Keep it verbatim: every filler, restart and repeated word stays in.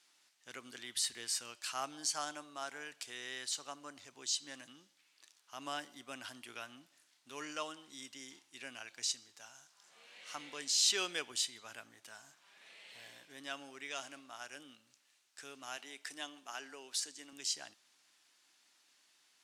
여러분들 입술에서 감사하는 말을 계속 한번 해보시면은 아마 이번 한 주간 놀라운 일이 일어날 것입니다. 한번 시험해 보시기 바랍니다. 왜냐하면 우리가 하는 말은 그 말이 그냥 말로 없어지는 것이 아닙니다.